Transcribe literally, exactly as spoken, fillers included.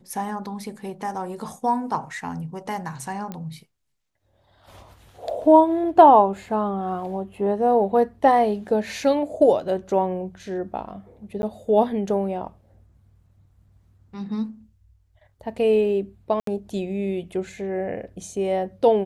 三样东西可以带到一个荒岛上，你会带哪三样东西？荒岛上啊，我觉得我会带一个生火的装置吧。我觉得火很重要，嗯哼，它可以帮你抵御，就是一些动